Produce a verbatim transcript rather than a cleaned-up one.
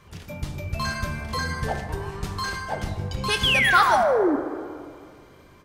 Pick the bubble.